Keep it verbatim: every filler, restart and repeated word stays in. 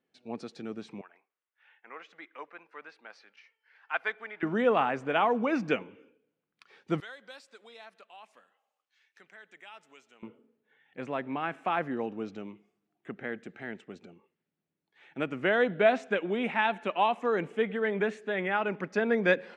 wants us to know this morning. In order to be open for this message, I think we need to realize that our wisdom, the very best that we have to offer, compared to God's wisdom, is like my five-year-old wisdom compared to parents' wisdom. And that the very best that we have to offer in figuring this thing out and pretending that